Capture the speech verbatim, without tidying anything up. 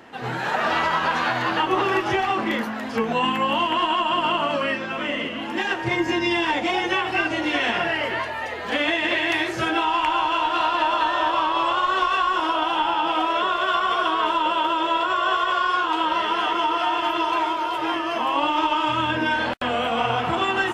I'm only joking. Tomorrow will be. Napkins in the air. Get your napkins in the air. It's an